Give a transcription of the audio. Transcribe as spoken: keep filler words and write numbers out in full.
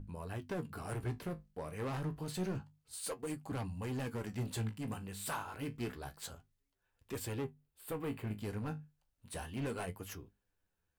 मलाई त घरभित्र परेवाहरू पसेर सबै कुरा मैला गरिदिन्छन् कि भन्ने साह्रै पिर लाग्छ। त्यसैले सबै खिड्कीहरूमा जाली लगाएको छु।